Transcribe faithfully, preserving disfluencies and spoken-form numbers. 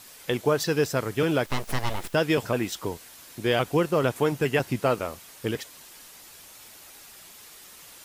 el cual se desarrolló en la cancha del Estadio Jalisco. De acuerdo a la fuente ya citada, el ex